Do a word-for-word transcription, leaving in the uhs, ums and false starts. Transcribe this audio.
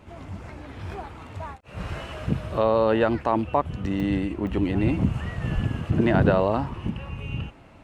Uh, yang tampak di ujung ini, ini adalah